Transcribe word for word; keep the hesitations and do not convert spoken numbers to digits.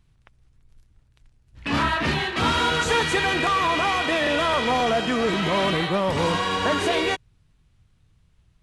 Since you've been gone all day long, all I do is moan and groan and sing it.